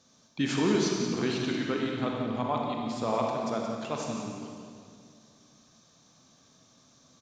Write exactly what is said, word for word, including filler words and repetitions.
Die frühesten Berichte über ihn hat Muhammad ibn Sa'd in seinem Klassenbuch.